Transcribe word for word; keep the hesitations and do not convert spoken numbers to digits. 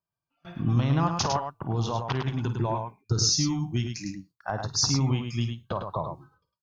Mena Trott was operating the blog "The Sioux Weekly" at sioux weekly dot com.